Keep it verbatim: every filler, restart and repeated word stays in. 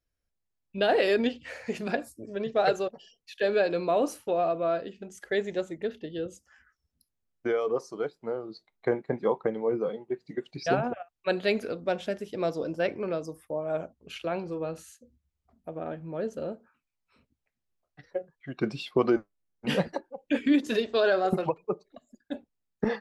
Nein, ich, ich weiß nicht, wenn ich mal, also ich stelle mir eine Maus vor, aber ich finde es crazy, dass sie giftig ist. Ja, da hast du recht, ne? Ich kenn, kennt ja auch keine Mäuse eigentlich, die giftig sind. Ja, man denkt, man stellt sich immer so Insekten oder so vor, oder Schlangen, sowas, aber Mäuse. Hüte dich vor den. Hüte dich vor der Wasser.